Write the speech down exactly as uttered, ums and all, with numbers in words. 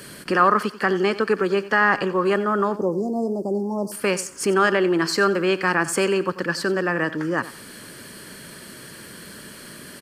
que el ahorro fiscal neto que proyecta el gobierno no proviene del mecanismo del F E S, sino de la eliminación de becas, aranceles y postergación de la gratuidad.